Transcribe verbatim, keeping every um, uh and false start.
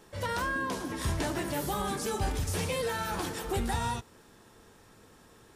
Now if you want to, sing it loud with love.